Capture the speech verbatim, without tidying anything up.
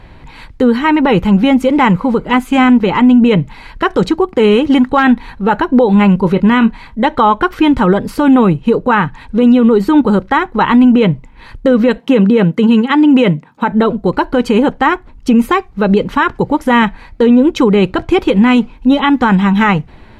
Từ hai mươi bảy thành viên Diễn đàn khu vực a sê an về an ninh biển, các tổ chức quốc tế liên quan và các bộ ngành của Việt Nam đã có các phiên thảo luận sôi nổi, hiệu quả về nhiều nội dung của hợp tác và an ninh biển, từ việc kiểm điểm tình hình an ninh biển, hoạt động của các cơ chế hợp tác, chính sách và biện pháp của quốc gia tới những chủ đề cấp thiết hiện nay như an toàn hàng hải,